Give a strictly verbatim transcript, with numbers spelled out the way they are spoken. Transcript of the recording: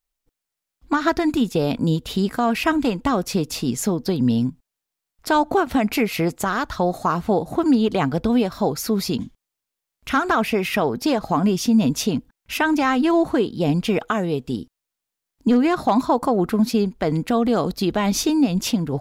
曼哈顿地检拟提高商店盗窃起诉罪名，遭惯犯致时砸头华父昏迷两个多月后苏醒。长岛市首届黄历新年庆，商家优惠延至二月底。纽约皇后购物中心本周六举办新年庆祝